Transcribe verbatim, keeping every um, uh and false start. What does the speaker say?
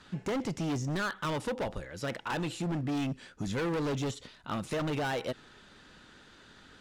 identity is not I'm a football player. It's like I'm a human being who's very religious. I'm a family guy. And